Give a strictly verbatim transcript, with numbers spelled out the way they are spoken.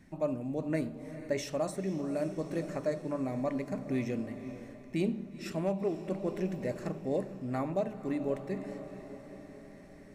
বা নম্বর নেই, তাই সরাসরি মূল্যায়নপত্রের খাতায় কোনো নাম্বার লেখার প্রয়োজন নেই। তিন, সমগ্র উত্তরপত্রটি দেখার পর নাম্বারের পরিবর্তে